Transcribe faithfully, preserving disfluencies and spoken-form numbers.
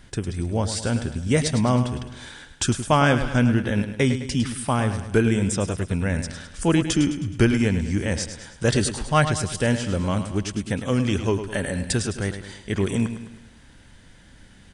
activity was stunted, yet amounted to five hundred eighty-five billion South African rands, forty-two billion U S. That is quite a substantial amount, which we can only hope and anticipate it will increase